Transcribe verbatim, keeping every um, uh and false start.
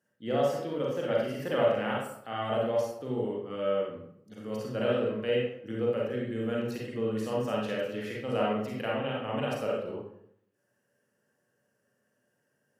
Jela si tu v roce dva tisíce devatenáct a radoval si tu, radoval si tu Daryl Impey, druhý byl Patrick Duvin, třetí byl Luis Sanchez, takže všechno závodníci, které máme na, máme na startu.